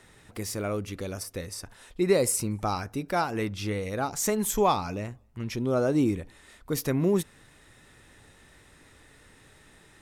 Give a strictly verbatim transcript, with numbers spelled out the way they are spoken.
che se la logica è la stessa. L'idea è simpatica, leggera, sensuale, non c'è nulla da dire. Questa è musica